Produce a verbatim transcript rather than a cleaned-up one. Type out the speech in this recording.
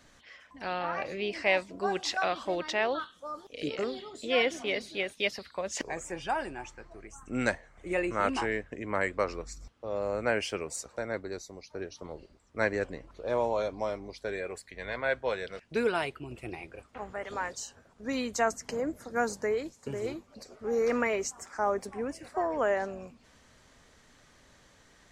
Uh, we have good uh, hotel. People? Yes, yes, yes, yes, of course. A se žali na što turisti? Ne. Je li ih znači, ima? Ima ih baš dosta. Uh, najviše Rusa. Najbolje su mušterije što mogu. Najvjernije. Evo ovo je moje mušterije Ruskinje. Nema je bolje. Do you like Montenegro? Oh, very much. We just came first day today. Mm-hmm. We amazed how it's beautiful and